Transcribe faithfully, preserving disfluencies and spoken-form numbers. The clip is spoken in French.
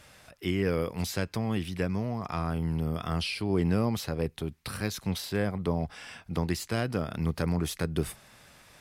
Et euh, on s'attend évidemment à, une, à un show énorme. Ça va être treize concerts dans, dans des stades, notamment le Stade de France.